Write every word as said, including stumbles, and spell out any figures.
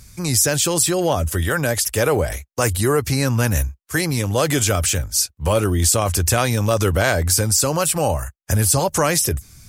Essentials you'll want for your next getaway, like European linen, premium luggage options, buttery soft Italian leather bags, and so much more. And it's all priced at